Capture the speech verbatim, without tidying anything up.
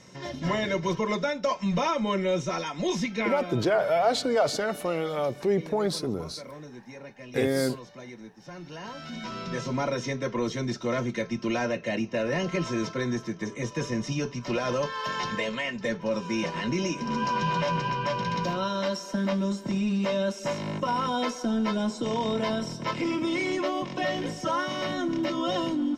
Bueno, pues por lo tanto, vámonos a la música. You got the Jack. I actually got San Fran uh, three points in this. And de su más reciente producción discográfica titulada Carita de Ángel se desprende este, este sencillo titulado Demente por ti, Andy Lee. Pasan los días, pasan las horas y vivo pensando en